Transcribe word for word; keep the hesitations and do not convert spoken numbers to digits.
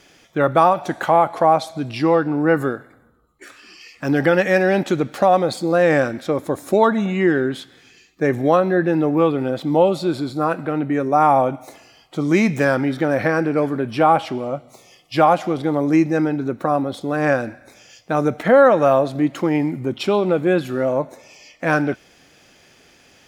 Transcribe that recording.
They're about to cross the Jordan River, and they're going to enter into the promised land. So for forty years, they've wandered in the wilderness. Moses is not going to be allowed to lead them. He's going to hand it over to Joshua. Joshua is going to lead them into the promised land. Now, the parallels between the children of Israel and the